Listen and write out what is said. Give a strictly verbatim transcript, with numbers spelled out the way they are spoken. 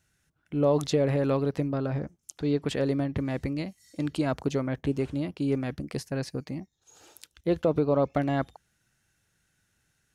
Log Z है, logarithm वाला है। तो ये कुछ एलिमेंट्री मैपिंग है, इनकी आपको ज्योमेट्री देखनी है कि ये मैपिंग किस तरह से होती है। एक टॉपिक और पढ़ना है आपको,